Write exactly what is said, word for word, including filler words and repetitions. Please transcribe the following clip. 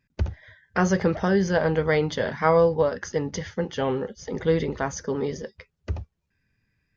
As a composer and arranger, Harrell works in different genres, including classical music.